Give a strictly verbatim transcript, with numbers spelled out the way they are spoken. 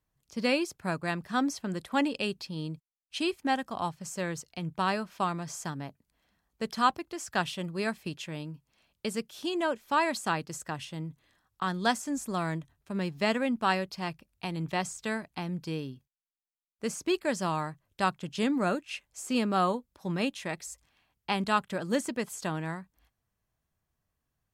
Today's program comes from the twenty eighteen Chief Medical Officers and Biopharma Summit. The topic discussion we are featuring is a keynote fireside discussion on lessons learned from a veteran biotech and investor M D. The speakers are Doctor Jim Roach, C M O, Pulmatrix, and Doctor Elizabeth Stoner,